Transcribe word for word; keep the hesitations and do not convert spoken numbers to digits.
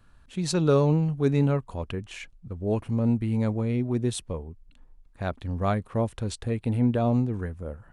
She is alone within her cottage, the waterman being away with his boat. Captain Ryecroft has taken him down the river.